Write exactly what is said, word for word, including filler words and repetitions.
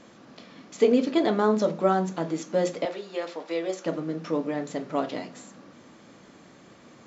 Significant amounts of grants are disbursed every year for various government programs and projects.